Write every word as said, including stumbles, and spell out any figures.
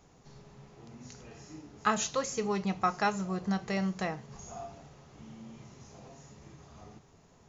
а что сегодня показывают на тнт